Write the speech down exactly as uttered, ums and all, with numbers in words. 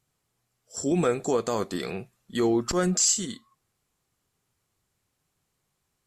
胡门过道顶有砖砌。